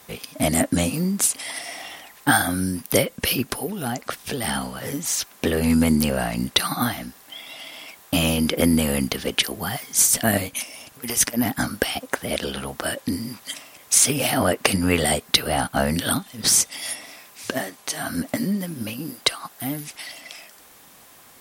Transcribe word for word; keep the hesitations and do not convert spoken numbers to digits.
And it means um, that people, like flowers, bloom in their own time and in their individual ways. So we're just going to unpack that a little bit and see how it can relate to our own lives. But um, in the meantime,